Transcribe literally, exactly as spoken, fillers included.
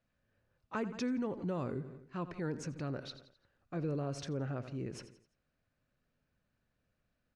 I do not know how parents have done it over the last two and a half years.